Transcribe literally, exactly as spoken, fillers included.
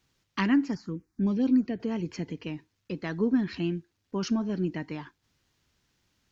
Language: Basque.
Arantzazu modernitatea litzateke, eta Guggenheim postmodernitatea.